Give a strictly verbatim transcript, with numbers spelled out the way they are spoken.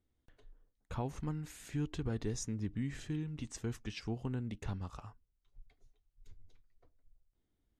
Kaufman führte bei dessen Debütfilm "Die zwölf Geschworenen" die Kamera.